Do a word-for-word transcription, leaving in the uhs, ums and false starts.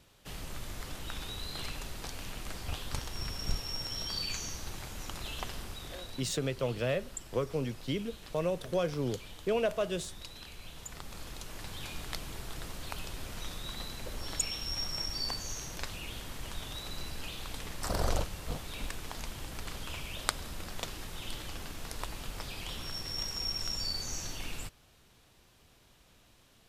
Il se met en grève, reconductible, pendant trois jours. Et on n'a pas de...